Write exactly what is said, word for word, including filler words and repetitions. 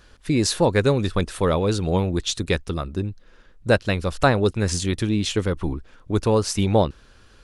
Phileas Fogg had only twenty-four hours more in which to get to London. That length of time was necessary to reach Liverpool with all steam on.